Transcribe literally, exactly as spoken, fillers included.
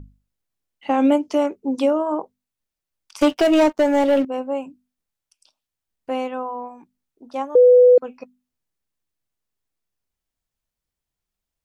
Realmente yo sí quería tener el bebé, pero ya no porque